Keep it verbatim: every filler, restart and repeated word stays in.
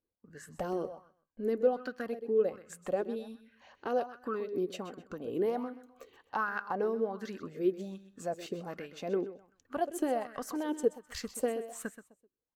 vzdal. Nebylo to tady kvůli zdraví, ale kvůli něčemu úplně jinému. A ano, moudří už vědí, za vším hledají ženu. V roce osmnáct set třicet se